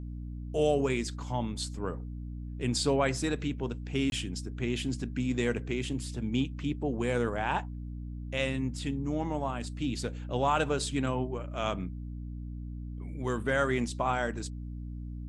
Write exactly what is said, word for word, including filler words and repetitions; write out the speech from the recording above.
always comes through. And so I say to people, the patience, the patience to be there, the patience to meet people where they're at, and to normalize peace. A, a lot of us, you know, um, we're very inspired as